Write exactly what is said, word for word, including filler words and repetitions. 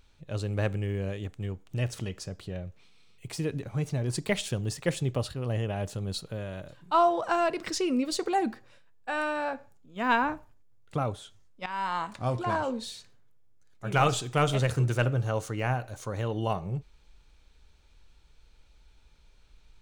Als in, we hebben nu, uh, je hebt nu op Netflix, heb je... Ik zie dat, hoe heet die nou? Dit is een kerstfilm. Dit is de kerstfilm die pas geleden uitfilm is. Uh, oh, uh, die heb ik gezien. Die was superleuk. Uh, ja. Klaus. Ja, oh, Klaus. Klaus. Maar Klaus, Klaus was echt een development hell voor, ja, voor heel lang.